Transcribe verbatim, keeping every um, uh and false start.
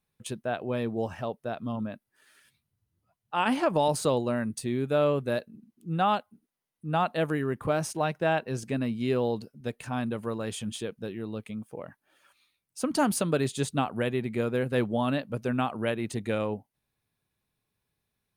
it that way will help that moment. I have also learned too, though, that not not every request like that is going to yield the kind of relationship that you're looking for. Sometimes somebody's just not ready to go there. They want it, but they're not ready to go